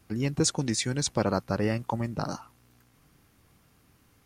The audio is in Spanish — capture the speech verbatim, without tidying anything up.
excelentes condiciones para la tarea encomendada.